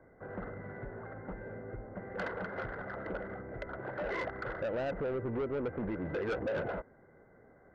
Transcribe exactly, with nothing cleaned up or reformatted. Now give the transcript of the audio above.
That last one was a good one. This one's even bigger, man.